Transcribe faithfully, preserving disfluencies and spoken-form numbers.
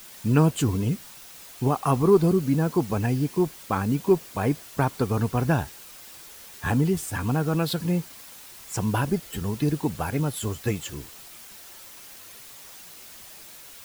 नचुहुने वा अवरोधहरू बिनाको बनाइएको पानीको पाइप प्राप्त गर्नुपर्दा हामीले सामना गर्न सक्ने सम्भावित चुनौतीहरूको बारेमा सोच्दैछु।